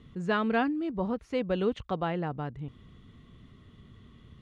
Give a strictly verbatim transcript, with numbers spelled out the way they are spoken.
زامران میں بہت سے بلوچ قبائل آباد ہیں۔